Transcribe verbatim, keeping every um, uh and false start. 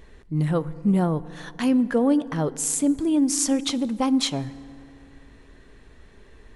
No, no, I am going out simply in search of adventure.